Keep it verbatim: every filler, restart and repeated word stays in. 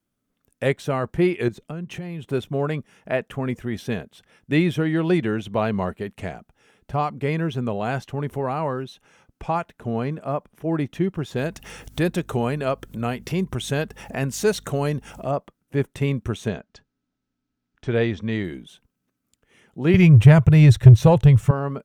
X R P is unchanged this morning at twenty-three cents. These are your leaders by market cap. Top gainers in the last twenty-four hours. Potcoin up forty-two percent, DentaCoin up nineteen percent, and Syscoin up fifteen percent. Today's news. Leading Japanese consulting firm